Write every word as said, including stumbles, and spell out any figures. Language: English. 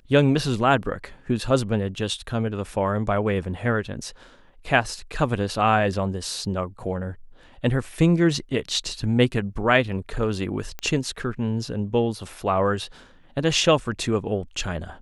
Young Missus Ladbruk, whose husband had just come into the farm by way of inheritance, cast covetous eyes on this snug corner, and her fingers itched to make it bright and cozy with chintz curtains and bowls of flowers and a shelf or two of old china.